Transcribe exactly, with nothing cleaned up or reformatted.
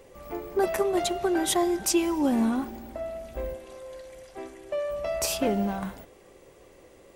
那根本就不能算是接吻啊！天哪！